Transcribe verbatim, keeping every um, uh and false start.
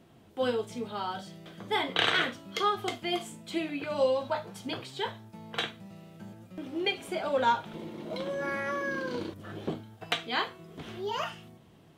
boil too hard. Then add half of this to your wet mixture. Mix it all up. Wow. Yeah? Yeah.